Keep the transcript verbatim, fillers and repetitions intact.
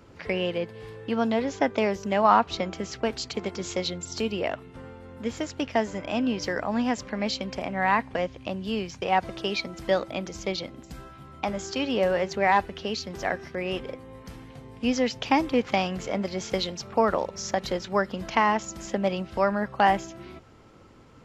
created, you will notice that there is no option to switch to the Decision Studio. This is because an end user only has permission to interact with and use the applications built in Decisions, and the Studio is where applications are created. Users can do things in the Decisions portal, such as working tasks, submitting form requests,